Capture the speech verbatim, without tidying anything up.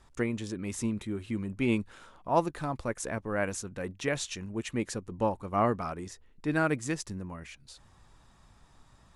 Strange as it may seem to a human being, all the complex apparatus of digestion, which makes up the bulk of our bodies, did not exist in the Martians.